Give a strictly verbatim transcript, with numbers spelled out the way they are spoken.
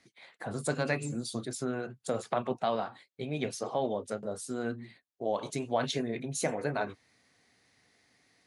可是这个在直说就是真的是办不到啦，因为有时候我真的是我已经完全没有印象我在哪里